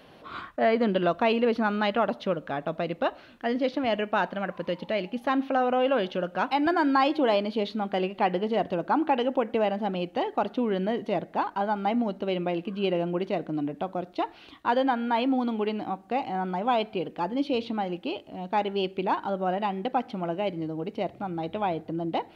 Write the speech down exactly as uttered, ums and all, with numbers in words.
ഇതുണ്ടല്ലോ കയ്യിൽ വെച്ച് നന്നായിട്ട് ഉടച്ചു കൊടുക്കുക കേട്ടോ പരിപ്പ്. അതിനുശേഷം വേറൊരു പാത്രം അടുപ്പത്ത് വെച്ചിട്ട് അതിലേക്ക് സൺഫ്ലവർ ഓയിൽ ഒഴിച്ചു കൊടുക്കുക. എണ്ണ നന്നായി ചൂടായതിന് ശേഷം നമുക്ക് അതിലേക്ക് കടുക് ചേർത്ത് കൊടുക്കാം. കടുക് പൊട്ടി വരുന്ന സമയത്ത് കുറച്ച് ഉഴുന്ന് ചേർക്കുക. അത് നന്നായി മൂത്ത് വരുമ്പോൾ അതിലേക്ക് ജീരകം കൂടി ചേർക്കുന്നുണ്ട് കേട്ടോ കുറച്ച്. അത് നന്നായി മൂന്നും കൂടി ഒക്കെ നന്നായി വഴറ്റിയെടുക്കുക. അതിനുശേഷം അതിലേക്ക് കറിവേപ്പില അതുപോലെ രണ്ട് പച്ചമുളക് അരിഞ്ഞതും കൂടി ചേർത്ത് നന്നായിട്ട് വഴറ്റുന്നുണ്ട്.